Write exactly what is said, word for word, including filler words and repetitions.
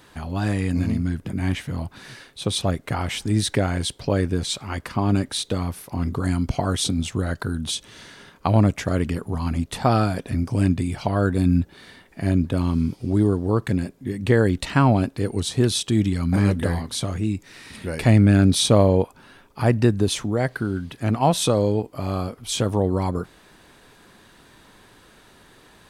L A, and then mm-hmm. he moved to Nashville. So it's like, gosh, these guys play this iconic stuff on Graham Parsons records. I want to try to get Ronnie Tutt and Glenn D. Hardin. And um, we were working at Gary Talent. It was his studio, Mad okay. Dog. So he right. came in. So I did this record, and also uh, several Robert